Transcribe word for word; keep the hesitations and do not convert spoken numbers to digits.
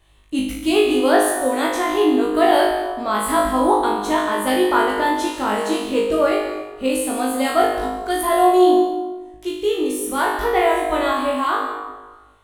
इतके दिवस कोणाच्याही नकळत माझा भाऊ आमच्या आजारी पालकांची काळजी घेतोय हे समजल्यावर थक्क झालो मी. किती निस्वार्थ दयाळूपणा आहे हा.